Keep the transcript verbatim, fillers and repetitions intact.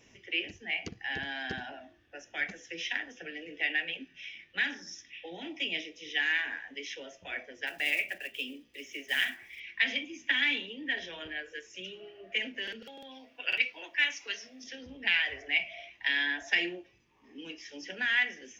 três, né, uh, com as portas fechadas, trabalhando internamente, mas ontem a gente já deixou as portas abertas para quem precisar. A gente está ainda, Jonas, assim, tentando recolocar as coisas nos seus lugares, né, uh, saiu muitos funcionários,